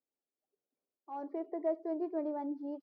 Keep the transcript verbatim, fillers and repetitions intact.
On fifth August twenty twenty-one, G